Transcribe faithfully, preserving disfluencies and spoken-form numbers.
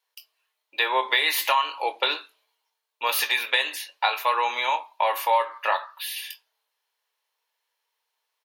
They were based on Opel, Mercedes-Benz, Alfa Romeo or Ford trucks.